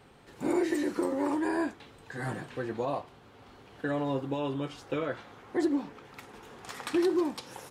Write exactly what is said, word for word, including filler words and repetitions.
Oh, this is Corona. Corona. Where's your ball? Corona loves the ball as much as Thor. Where's the ball? Where's the ball?